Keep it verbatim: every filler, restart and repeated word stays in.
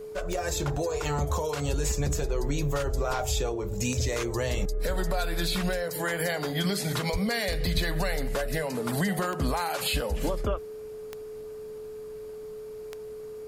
What's up, y'all? It's your boy Aaron Cole, and you're listening to the Reverb Live Show with D J Rain. Everybody, this is your man Fred Hammond. You're listening to my man D J Rain right here on the Reverb Live Show. What's up?